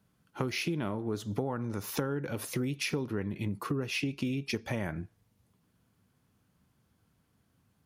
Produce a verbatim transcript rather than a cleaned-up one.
Hoshino was born the third of three children in Kurashiki, Japan.